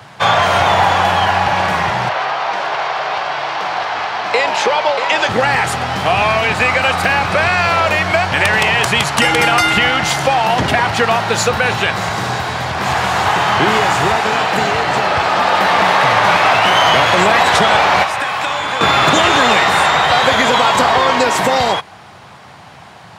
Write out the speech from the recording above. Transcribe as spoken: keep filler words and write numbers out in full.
In trouble in the grasp. Oh, is he going to tap out? He and there he is. He's giving up. Huge fall. Captured off the submission. He is revving up the engine. Got the legs trapped. Stepped over. Cloverleaf. I think he's about to earn this fall.